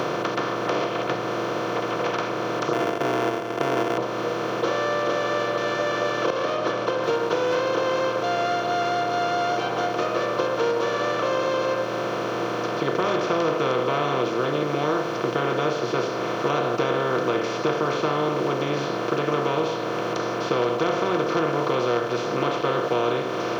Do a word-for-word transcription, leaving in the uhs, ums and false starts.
You can probably tell that the violin was ringing more compared to this. It's just a lot deader, like stiffer sound with these particular bows. So definitely the Pernambucos are just much better quality.